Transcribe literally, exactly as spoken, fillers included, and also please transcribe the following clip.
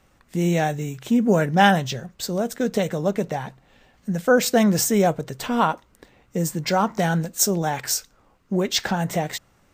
the, uh, the keyboard manager. So let's go take a look at that. And the first thing to see up at the top is the drop down that selects which context